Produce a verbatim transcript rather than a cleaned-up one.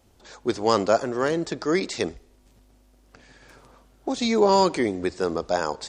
with wonder and ran to greet him. "What are you arguing with them about?"